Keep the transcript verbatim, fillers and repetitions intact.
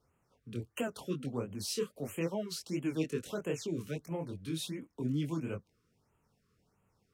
de quatre doigts de circonférence qui devaient être attachés aux vêtements de dessus au niveau de la